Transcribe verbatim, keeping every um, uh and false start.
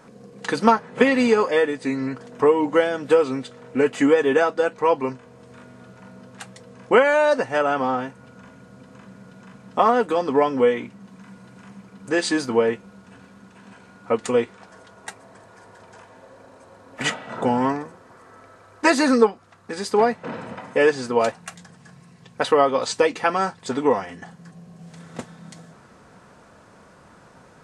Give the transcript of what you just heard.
'Cause my video editing program doesn't let you edit out that problem. Where the hell am I? I've gone the wrong way. This is the way. Hopefully. This isn't the... Is this the way? Yeah, this is the way. That's where I got a stake hammer to the groin.